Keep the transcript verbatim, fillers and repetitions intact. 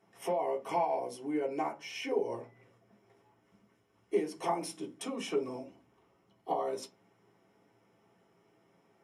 for a cause we are not sure is constitutional or is